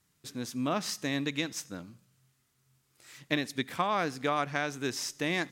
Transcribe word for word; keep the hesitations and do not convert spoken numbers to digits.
must stand against them. And it's because God has this stance